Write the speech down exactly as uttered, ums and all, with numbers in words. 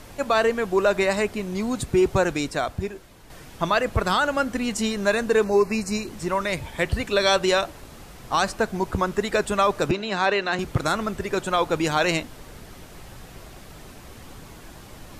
के बारे में बोला गया है कि न्यूज़पेपर बेचा। फिर हमारे प्रधानमंत्री जी नरेंद्र मोदी जी जिन्होंने हैट्रिक लगा दिया, आज तक मुख्यमंत्री का चुनाव कभी नहीं हारे, ना ही प्रधानमंत्री का चुनाव कभी हारे हैं।